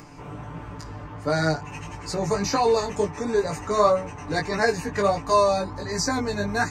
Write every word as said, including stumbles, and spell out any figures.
فسوف إن شاء الله أنقل كل الأفكار، لكن هذه فكرة قال الإنسان من الناحية